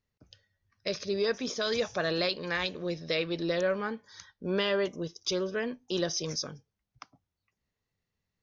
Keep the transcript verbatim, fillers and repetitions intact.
Escribió episodios para Late Night with David Letterman, Married with Children y Los Simpson.